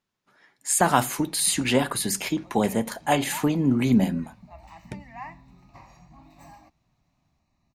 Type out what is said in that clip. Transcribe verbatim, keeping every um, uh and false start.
Sarah Foot suggère que ce script pourrait être Ælfwine lui-même.